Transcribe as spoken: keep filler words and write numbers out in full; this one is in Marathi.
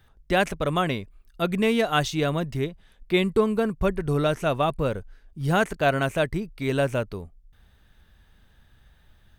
त्याचप्रमाणे आग्नेय आशियामध्ये केंटोंगन फट ढोलाचा वापर ह्याच कारणासाठी केला जातो.